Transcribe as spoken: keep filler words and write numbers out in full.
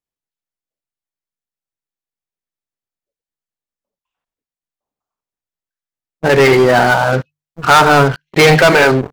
अरे यार! हाँ हाँ, प्रियंका मैम।